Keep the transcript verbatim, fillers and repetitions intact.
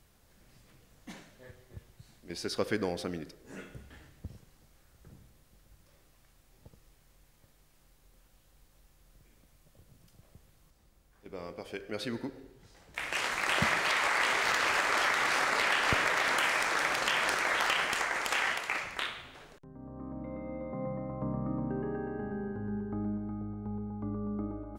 Mais ce sera fait dans cinq minutes. Eh bien, parfait. Merci beaucoup.